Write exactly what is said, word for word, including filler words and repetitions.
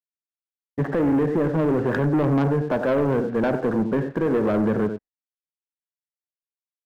Esta iglesia es uno de los ejemplos más destacados del arte rupestre de Valderretache.